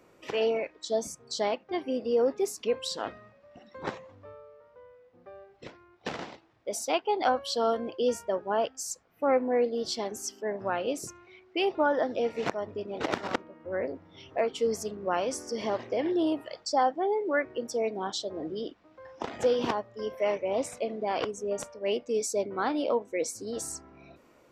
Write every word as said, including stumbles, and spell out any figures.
There, just check the video description. The second option is the Wise, formerly TransferWise. People on every continent around the world are choosing Wise to help them live, travel, and work internationally. They have the fairest and the easiest way to send money overseas.